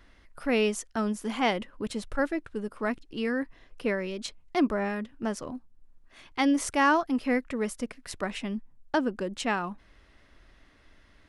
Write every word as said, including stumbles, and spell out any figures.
Craze owns the head, which is perfect with the correct ear, carriage, and broad muzzle, and the scowl and characteristic expression of a good chow.